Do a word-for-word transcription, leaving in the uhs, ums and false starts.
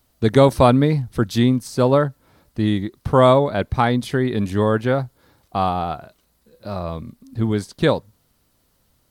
The GoFundMe for Gene Siller, the pro at Pine Tree in Georgia, uh, um, who was killed.